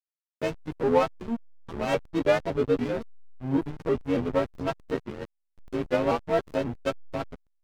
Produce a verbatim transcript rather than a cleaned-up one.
Thank you for watching. Glad to be back with videos. Moving towards the end of our semester here. We've got a lot more fun stuff.